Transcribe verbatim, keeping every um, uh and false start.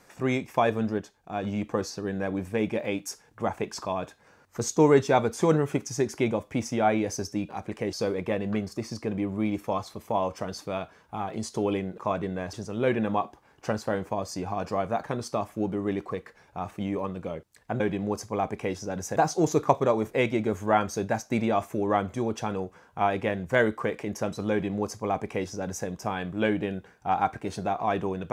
three five hundred uh, U processor in there with Vega eight graphics card. For storage, you have a two hundred fifty-six gig of PCIe S S D application. So again, it means this is going to be really fast for file transfer, uh, installing card in there, and loading them up, transferring files to your hard drive. That kind of stuff will be really quick uh, for you on the go. And loading multiple applications, as I said. That's also coupled up with eight gig of RAM, so that's D D R four RAM, dual channel. Uh, again, very quick in terms of loading multiple applications at the same time, loading uh, applications that are idle in the